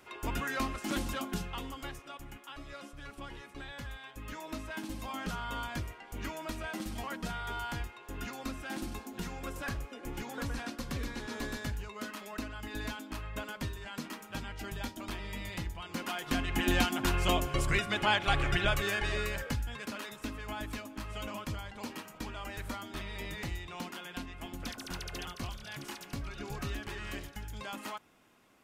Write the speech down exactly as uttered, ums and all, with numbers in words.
I pray I'm a set you, I'm a messed up, and you still forgive me. You me set for life, you me set for time. You me set, you me set, you me set, yeah. You were more than a million, than a billion, than a trillion to me. Pan me by Johnny Billion, so squeeze me tight like a pillar, baby. And get a links if you wife you, so don't try to pull away from me. No telling that the complex can't come next to you, baby. That's why.